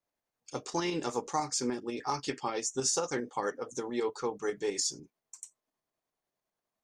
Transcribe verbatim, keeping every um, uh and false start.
A plain of approximately occupies the southern part of the Rio Cobre basin.